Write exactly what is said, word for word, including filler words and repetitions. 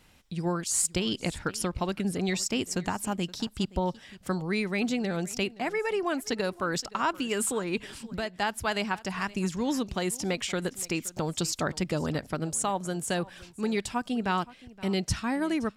your state. It hurts the Republicans in your state. So that's how they keep people from rearranging their own state. Everybody wants to go first, obviously, but that's why they have to have these rules in place to make sure that states don't just start to go in it for themselves. And so when you're talking about an entirely